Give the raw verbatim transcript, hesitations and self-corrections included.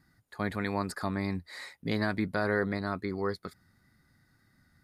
twenty twenty-one's coming. May not be better, may not be worse, but